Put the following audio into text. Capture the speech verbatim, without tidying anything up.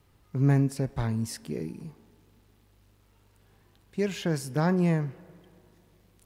w męce pańskiej. Pierwsze zdanie